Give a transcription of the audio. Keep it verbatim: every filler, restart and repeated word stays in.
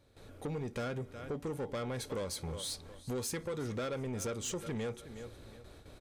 comunitário ou Provopar mais próximos. Você pode ajudar a amenizar o sofrimento